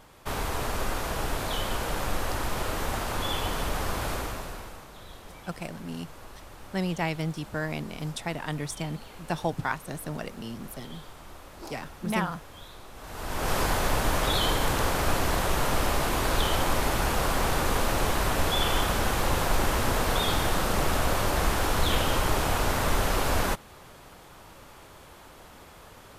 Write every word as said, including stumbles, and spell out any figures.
Okay, let me let me dive in deeper and, and try to understand the whole process and what it means. And yeah. Now,